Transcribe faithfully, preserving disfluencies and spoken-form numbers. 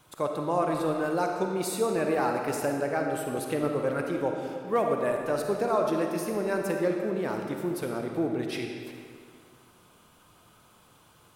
Scott Morrison. La commissione reale che sta indagando sullo schema governativo Robodebt ascolterà oggi le testimonianze di alcuni alti funzionari pubblici.